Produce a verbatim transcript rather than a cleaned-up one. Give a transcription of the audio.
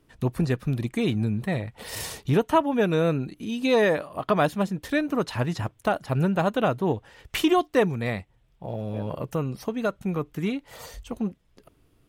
높은 제품들이 꽤 있는데 이렇다 보면은 이게 아까 말씀하신 트렌드로 자리 잡다, 잡는다 하더라도 필요 때문에 어, 네. 어떤 소비 같은 것들이 조금